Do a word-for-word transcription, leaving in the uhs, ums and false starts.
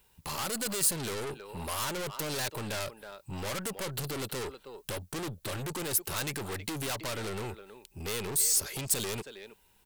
భారతదేశంలో మానవత్వం లేకుండా మొరటు పద్ధతులతో డబ్బులు దండుకునే స్థానిక వడ్డీ వ్యాపారులను నేను సహించలేను.